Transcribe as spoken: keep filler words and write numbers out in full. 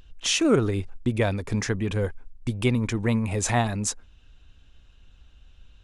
"Surely," began the contributor, beginning to wring his hands.